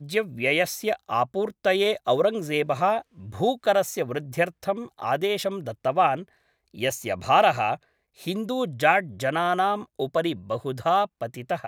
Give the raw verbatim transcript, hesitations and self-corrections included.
राज्यव्ययस्य आपूर्तये औरङ्गजेबः भूकरस्य वृद्ध्यर्थम् आदेशं दत्तवान्, यस्य भारः हिन्दूजाट् जनानाम् उपरि बहुधा पतितः।